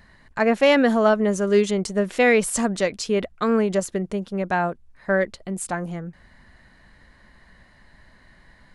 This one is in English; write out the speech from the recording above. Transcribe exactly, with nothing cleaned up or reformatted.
Agafea Mihailovna's allusion to the very subject he had only just been thinking about hurt and stung him.